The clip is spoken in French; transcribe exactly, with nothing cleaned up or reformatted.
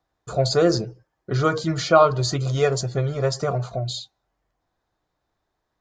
Française, Joachim Charles de Séglières et sa famille restèrent en France.